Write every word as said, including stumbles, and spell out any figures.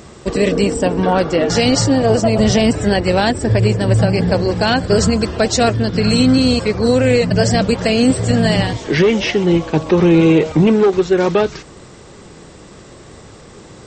утвердиться в моде. Женщины должны женственно одеваться, ходить на высоких каблуках, должны быть подчеркнуты линии, фигуры, должна быть таинственная. Женщины, которые немного зарабатывают,